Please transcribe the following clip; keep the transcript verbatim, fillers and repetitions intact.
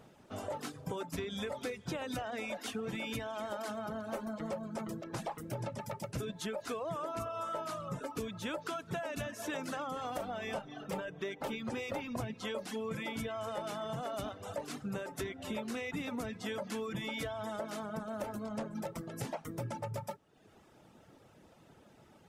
ओ दिल पे चलाई छुरियां, तुझको तुझको तरसना आया, न देखी मेरी मजबूरियां, न देखी मेरी मजबूरियां।